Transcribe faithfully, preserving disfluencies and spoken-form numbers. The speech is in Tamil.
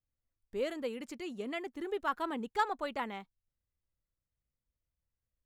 பேருந்தை இடிச்சிட்டு என்னன்னு திரும்பி பாக்காம நிக்காம போய்ட்டானே.